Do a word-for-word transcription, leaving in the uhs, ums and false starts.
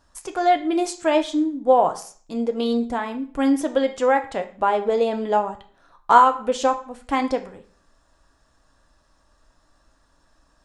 Statistical administration was, in the meantime, principally directed by William Laud, Archbishop of Canterbury.